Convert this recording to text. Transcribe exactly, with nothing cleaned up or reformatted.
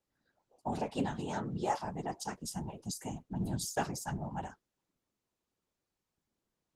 Horrekin agian biharra beratsak izan gaitezke, baina zer izango gara.